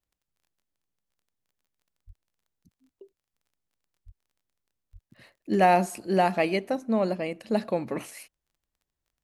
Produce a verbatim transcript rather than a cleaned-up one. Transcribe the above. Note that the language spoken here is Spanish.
Las, las galletas, no, las galletas las compro.